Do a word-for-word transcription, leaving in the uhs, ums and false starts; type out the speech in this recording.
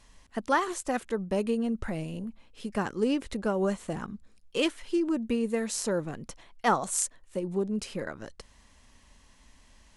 At last, after begging and praying, he got leave to go with them, if he would be their servant, else they wouldn't hear of it.